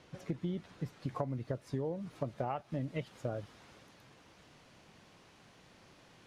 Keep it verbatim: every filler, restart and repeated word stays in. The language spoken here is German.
Das Gebiet ist die Kommunikation von Daten in Echtzeit.